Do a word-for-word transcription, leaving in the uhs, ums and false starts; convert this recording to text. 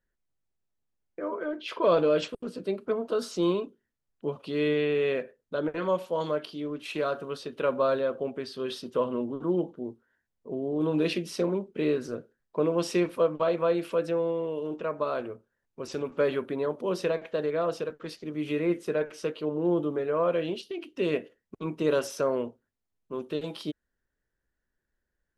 Eu, eu discordo, eu acho que você tem que perguntar sim, porque da mesma forma que o teatro você trabalha com pessoas que se tornam um grupo, o não deixa de ser uma empresa. Quando você fa- vai, vai fazer um, um trabalho, você não pede opinião, pô, será que tá legal? Será que eu escrevi direito? Será que isso aqui eu mudo, melhor? A gente tem que ter interação, não tem que